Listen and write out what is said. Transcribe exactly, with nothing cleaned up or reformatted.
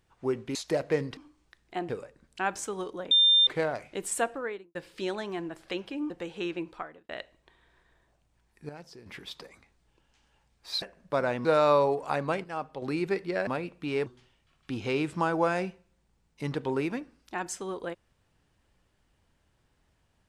would be step into and it. Absolutely. Okay. It's separating the feeling and the thinking, the behaving part of it. That's interesting. But I'm so I might not believe it yet. I might be able to behave my way into believing. Absolutely.